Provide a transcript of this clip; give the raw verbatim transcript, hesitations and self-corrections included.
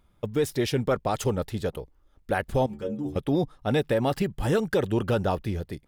Subway station પર પાછો નથી જતો. પ્લેટફોર્મ ગંદુ હતું અને તેમાંથી ભયંકર દુર્ગંધ આવતી હતી.